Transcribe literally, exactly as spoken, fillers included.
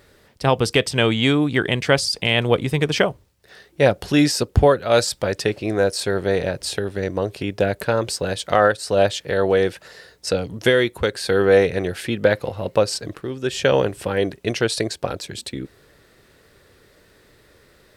to help us get to know you, your interests, and what you think of the show. Yeah, please support us by taking that survey at surveymonkey.com slash r slash airwave. It's a very quick survey, and your feedback will help us improve the show and find interesting sponsors to you.